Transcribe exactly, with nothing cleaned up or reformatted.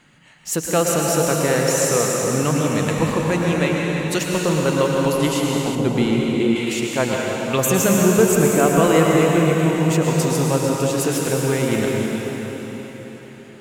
Setkal jsem se také s mnohými nepochopeními, což potom vedlo k pozdějšímu období jejich šikaně. Vlastně jsem vůbec nechápal, jak někdo někoho může odsuzovat za to, že se strhuje jinak.